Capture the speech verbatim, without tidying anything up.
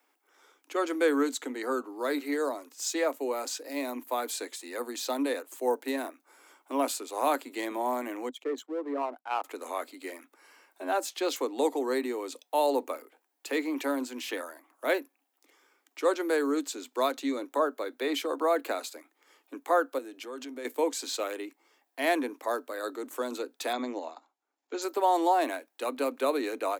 Georgian Bay Roots can be heard right here on C F O S A M five sixty every Sunday at four p m Unless there's a hockey game on, in which case we'll be on after the hockey game. And that's just what local radio is all about, taking turns and sharing, right? Georgian Bay Roots is brought to you in part by Bayshore Broadcasting, in part by the Georgian Bay Folk Society, and in part by our good friends at Tamming Law. Visit them online at w w w dot